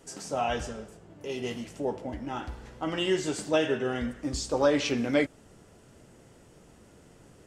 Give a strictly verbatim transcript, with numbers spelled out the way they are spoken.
size of eight eighty-four point nine. I'm going to use this later during installation to make